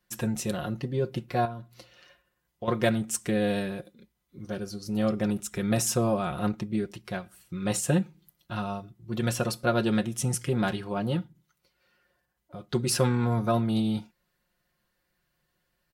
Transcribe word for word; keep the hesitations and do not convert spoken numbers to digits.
rezistencie na antibiotika, organické versus neorganické mäso a antibiotika v mäse. A budeme sa rozprávať o medicínskej marihuane. Tu by som veľmi